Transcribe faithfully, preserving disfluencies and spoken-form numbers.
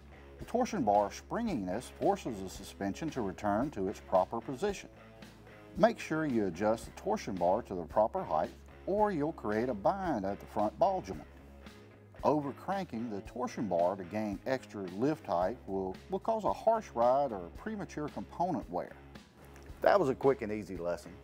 The torsion bar springiness forces the suspension to return to its proper position. Make sure you adjust the torsion bar to the proper height or you'll create a bind at the front ball joint. Over cranking the torsion bar to gain extra lift height will, will cause a harsh ride or premature component wear. That was a quick and easy lesson.